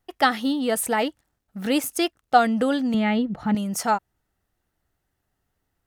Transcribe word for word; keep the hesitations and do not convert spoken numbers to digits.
कहिलेकाहीँ यसलाई वृश्चिक तण्डुल न्याय भनिन्छ।